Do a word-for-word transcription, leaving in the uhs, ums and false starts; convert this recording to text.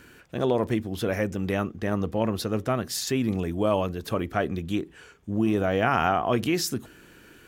I think a lot of people sort of had them down down the bottom, so they've done exceedingly well under Toddy Payten to get where they are. I guess the